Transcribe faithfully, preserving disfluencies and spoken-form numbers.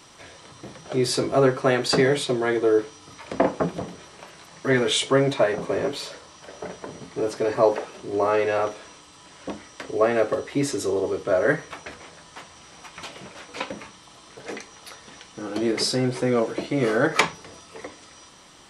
use some other clamps here, some regular regular spring type clamps. And that's going to help line up line up our pieces a little bit better. I'm going to do the same thing over here.